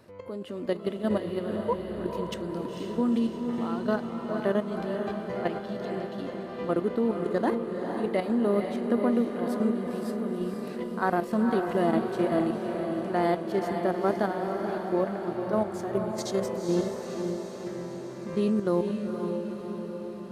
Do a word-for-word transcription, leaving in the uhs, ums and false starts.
కొంచెం దగ్గరగా మరిగే వరకు ఉడికించుకుందాం. ఇదిగోండి, బాగా వాటర్ అనేది పైకి కిందకి మరుగుతూ ఉంది కదా. ఈ టైంలో చింతపండు రసం తీసుకొని ఆ రసం దీంట్లో యాడ్ చేయాలి. ఇట్లా యాడ్ చేసిన తర్వాత ఈ కూరని మొత్తం ఒకసారి మిక్స్ చేసుకుని దీనిలో